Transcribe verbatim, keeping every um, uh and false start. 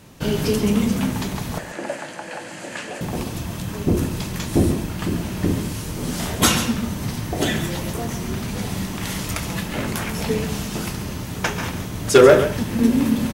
eighty-nine. Is that right? Mm-hmm.